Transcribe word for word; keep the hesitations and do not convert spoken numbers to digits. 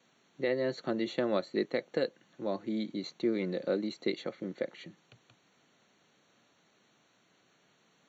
Daniel's condition was detected while he is still in the early stage of infection.